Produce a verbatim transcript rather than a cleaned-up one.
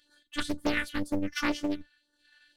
just advancements in nutrition